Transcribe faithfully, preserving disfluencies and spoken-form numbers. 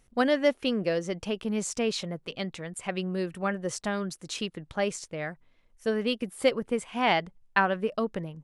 One of the Fingos had taken his station at the entrance, having moved one of the stones the chief had placed there, so that he could sit with his head out of the opening.